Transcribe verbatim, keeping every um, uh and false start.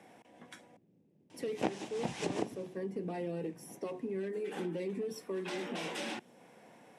Take the full course of antibiotics, stopping early and dangerous for your health.